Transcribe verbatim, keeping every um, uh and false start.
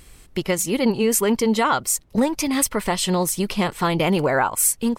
Because you didn't use LinkedIn Jobs. LinkedIn has professionals you can't find anywhere else, including